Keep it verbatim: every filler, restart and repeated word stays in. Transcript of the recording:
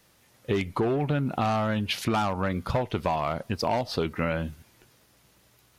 A golden orange flowering cultivar is also grown.